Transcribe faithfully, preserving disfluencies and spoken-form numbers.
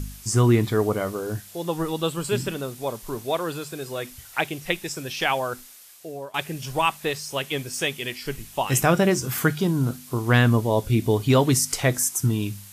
resilient or whatever. Well, no, well, there's resistant and there's waterproof. Water resistant is like, I can take this in the shower, or I can drop this like in the sink and it should be fine. Is that what that is? Freaking Rem of all people. He always texts me